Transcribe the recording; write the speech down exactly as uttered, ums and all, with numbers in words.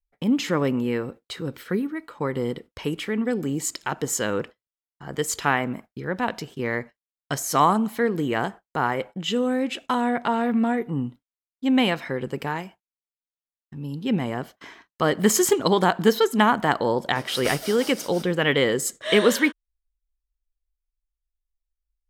introing you to a pre-recorded, patron-released episode. Uh, this time, you're about to hear A Song for Leah by George R R. Martin. You may have heard of the guy. I mean, you may have. But this is an old... This was not that old, actually. I feel like it's older than it is. It was... Re-